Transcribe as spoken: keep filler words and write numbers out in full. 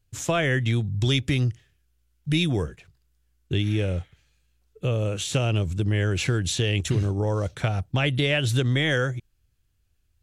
fired, you bleeping B-word. The uh, uh, son of the mayor is heard saying to an Aurora cop, "My dad's the mayor."